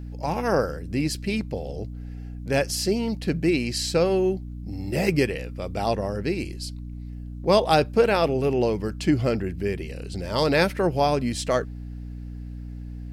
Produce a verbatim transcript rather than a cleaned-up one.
are these people that seem to be so negative about R Vs? Well, I put out a little over two hundred videos now, and after a while you start